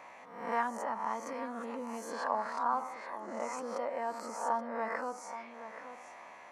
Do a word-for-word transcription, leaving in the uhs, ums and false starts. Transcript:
Während er weiterhin regelmäßig auftrat, wechselte er zu Sun Records.